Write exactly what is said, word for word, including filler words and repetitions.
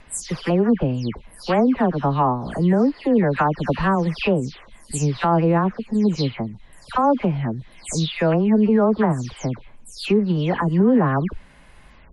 The same day, went out of the hall and no sooner got to the palace gates than he saw the African magician, called to him, and showing him the old lamp, said, "Give me a new lamp."